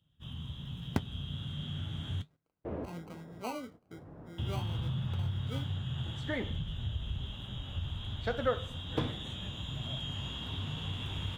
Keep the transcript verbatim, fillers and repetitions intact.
Scream. Shut the door.